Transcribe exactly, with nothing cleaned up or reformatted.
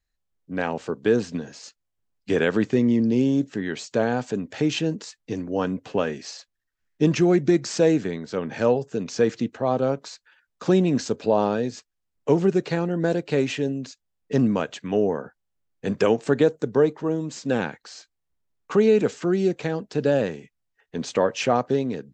Now for business. Get everything you need for your staff and patients in one place. Enjoy big savings on health and safety products, cleaning supplies, over-the-counter medications, and much more. And don't forget the break room snacks. Create a free account today and start shopping at